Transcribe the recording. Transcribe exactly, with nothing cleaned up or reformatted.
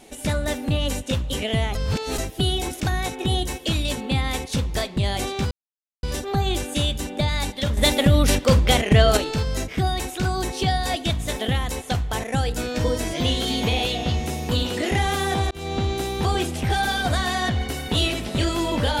Весело вместе играть, фильм смотреть или мячик гонять. Мы всегда друг за дружку горой, хоть случается драться порой. Пусть ливень и град, пусть холод и вьюга,